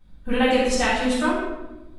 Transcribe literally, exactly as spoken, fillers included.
Who did I get the statues from?